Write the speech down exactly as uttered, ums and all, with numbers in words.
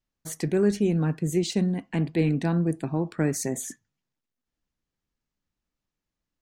stability in my position and being done with the whole process.